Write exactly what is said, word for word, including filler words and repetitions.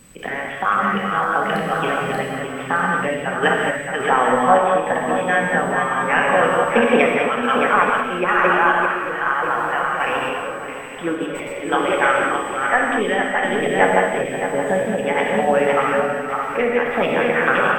誒三月啦，究竟二零二零年三月嘅時候咧，就開始突然之間就話有一個星期日嘅運動啊，試下下下樓就係叫啲落嚟打，跟住咧第二日咧其實本身星期日係開嘅，跟住星期日行。